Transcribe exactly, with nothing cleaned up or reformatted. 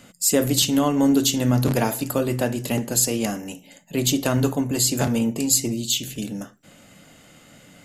Si avvicinò al mondo cinematografico all'età di trentasei anni, recitando complessivamente in sedici film.